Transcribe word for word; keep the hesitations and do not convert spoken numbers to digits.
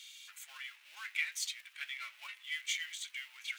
for you or against you, depending on what you choose to do with your